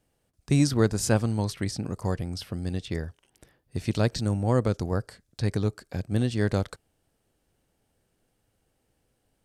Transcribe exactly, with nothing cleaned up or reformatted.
These were the seven most recent recordings from Minute Year. If you'd like to know more about the work, take a look at minute year dot com.